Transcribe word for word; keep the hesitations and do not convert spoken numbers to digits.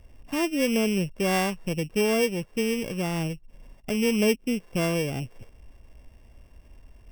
Have your memories draw so the joy will soon arrive and will make you sorry.